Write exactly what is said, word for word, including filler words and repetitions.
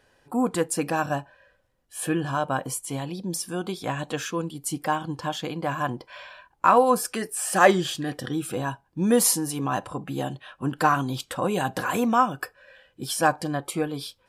Gute Zigarre. Füllhaber ist sehr liebenswürdig, er hatte schon die Zigarrentasche in der Hand. Ausgezeichnet, rief er, müssen Sie mal probieren, und gar nicht teuer, drei Mark. Ich sagte natürlich,